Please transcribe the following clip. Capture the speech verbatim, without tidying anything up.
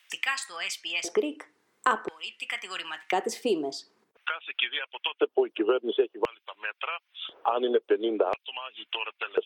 Τικά στο ες πι ες Greek απορρίπτει κατηγορηματικά τις φήμες. Κάθε κηδεία από τότε που η κυβέρνηση έχει βάλει τα μέτρα, αν είναι πενήντα άτομα ή τώρα τέλος